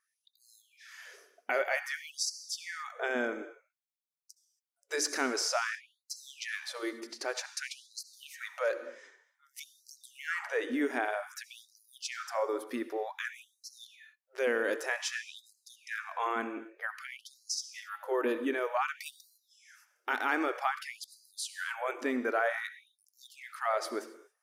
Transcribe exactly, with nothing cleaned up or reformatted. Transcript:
I, I do um, this kind of a side tangent, so we could touch on touch on this briefly, but the that you have to be reaching out to all those people and their attention on your podcast, you recorded. You know, a lot of people. I, I'm a podcast producer, and one thing that I came across with